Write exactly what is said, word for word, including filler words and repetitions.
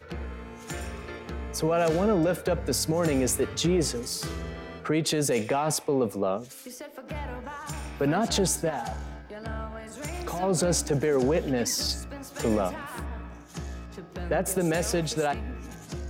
So what I want to lift up this morning is that Jesus preaches a gospel of love, but not just that, calls us to bear witness to love. That's the message that I